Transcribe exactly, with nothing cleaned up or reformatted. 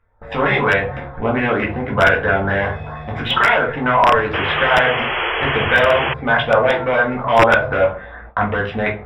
So anyway, let me know what you think about it down there. And subscribe if you're not already subscribed. Hit the bell, smash that like button, all that stuff. I'm Bird Snake.